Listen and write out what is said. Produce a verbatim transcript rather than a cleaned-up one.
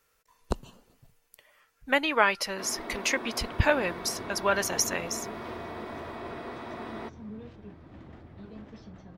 Many writers contributed poems as well as essays.